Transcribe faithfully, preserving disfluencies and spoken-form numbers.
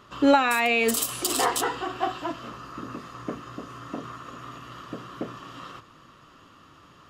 Lies.